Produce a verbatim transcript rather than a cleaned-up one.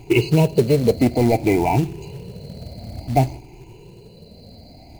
is not to give the people what they want, but